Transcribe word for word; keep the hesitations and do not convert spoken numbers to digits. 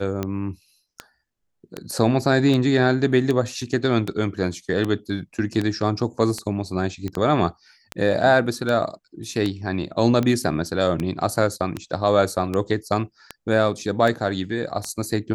Em, Savunma sanayi deyince genelde belli başlı şirketler ön, ön plana çıkıyor. Elbette Türkiye'de şu an çok fazla savunma sanayi şirketi var ama e, eğer mesela şey hani alınabilirsen mesela örneğin Aselsan, işte Havelsan, Roketsan veya işte Baykar gibi aslında sektörün